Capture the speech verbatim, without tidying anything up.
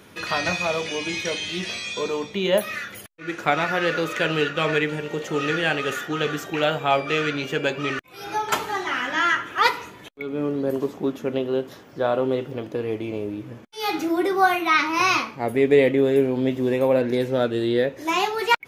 खाना खा रहा हूँ, गोभी सब्जी और रोटी है। अभी खाना खा रहे थे, उसके बाद मिलता हूँ। मेरी बहन को छोड़ने भी जाने का स्कूल, अभी स्कूल हाफ डे हुई नीचे बैडमिंटन। बहन को स्कूल छोड़ने के लिए जा रहा हूँ, मेरी बहन अभी तक रेडी नहीं हुई है। झूठ बोल रहा है। अभी भी रेडी हुई, मम्मी जूते का बड़ा लेस बना दे रही है। नहीं मुझे